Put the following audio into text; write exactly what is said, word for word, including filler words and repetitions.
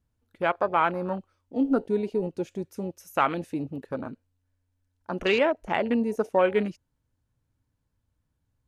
Körperwahrnehmung und natürliche Unterstützung zusammenfinden können. Andrea teilt in dieser Folge nicht